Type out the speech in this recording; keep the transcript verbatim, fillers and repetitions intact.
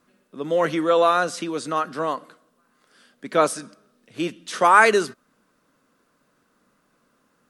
the more he realized he was not drunk. Because he tried his